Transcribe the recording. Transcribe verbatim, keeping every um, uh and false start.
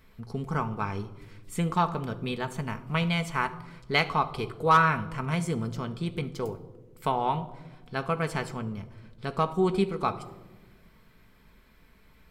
คุ้มครองไว้ซึ่งข้อกำหนดมีลักษณะไม่แน่ชัดและขอบเขตกว้างทำให้สื่อมวลชนที่เป็นโจทก์ฟ้องแล้วก็ประชาชนเนี่ยแล้วก็ผู้ที่ประกอบ